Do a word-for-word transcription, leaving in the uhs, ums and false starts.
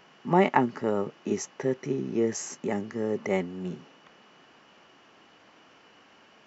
My uncle is thirty years younger than me